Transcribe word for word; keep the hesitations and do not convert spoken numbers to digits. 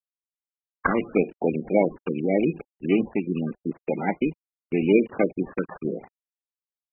Aquest control periòdic i un seguiment sistemàtic de lleis satisfacció.